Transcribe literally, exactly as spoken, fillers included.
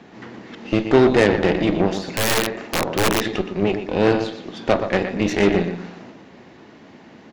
He told them that it was rare for tourists to make us stop at this area.